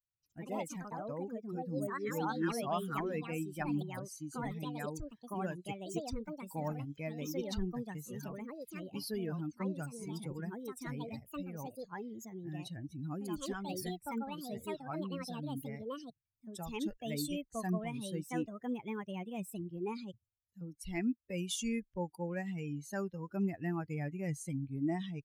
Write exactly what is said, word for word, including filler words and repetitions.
或者係察覺到佢同會所考慮嘅任何事情係有個人嘅利益衝突嘅時候咧，必須要向工作小組咧一齊誒披露誒詳情，可以參與咧申報稅支台面上面嘅作出利益申報稅支。收到今日咧，我哋有啲嘅成員咧係就請秘書報告咧係收到今日咧，我哋有啲嘅成員咧係